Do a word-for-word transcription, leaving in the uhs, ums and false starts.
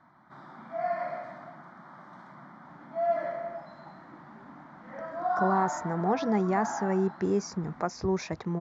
классно можно я свои песню послушать можно